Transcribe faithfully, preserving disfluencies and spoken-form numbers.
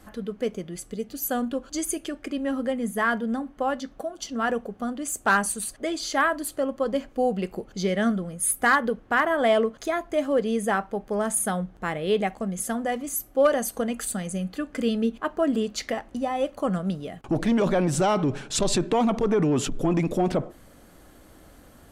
do P T do Espírito Santo disse que o crime organizado não pode continuar ocupando espaços deixados pelo poder público, gerando um estado paralelo que aterroriza a população. Para ele, a comissão deve expor as conexões entre o crime, a política e a economia. O crime organizado só se torna poderoso quando encontra